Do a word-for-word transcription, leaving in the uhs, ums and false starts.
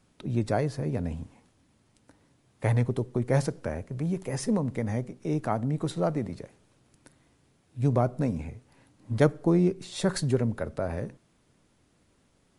तो ये जायज़ है या नहीं है? कहने को तो कोई कह सकता है कि भाई ये कैसे मुमकिन है कि एक आदमी को सज़ा दे दी जाए। यूँ बात नहीं है। जब कोई शख्स जुर्म करता है